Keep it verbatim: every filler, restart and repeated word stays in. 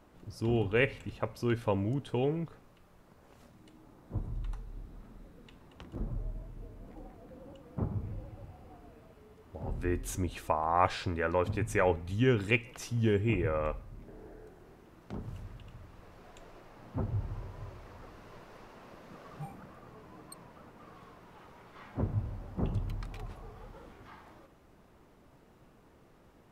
so recht. Ich habe so die Vermutung. Oh, willst mich verarschen? Der läuft jetzt ja auch direkt hierher.